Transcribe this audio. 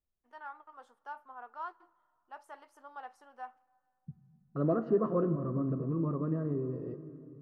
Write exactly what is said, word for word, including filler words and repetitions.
ده انا عمري ما شفتها في مهرجان لابسه اللبس اللي هم لابسينه ده. انا ما اعرفش ايه بقى حوار المهرجان ده، بيعملوا مهرجان يعني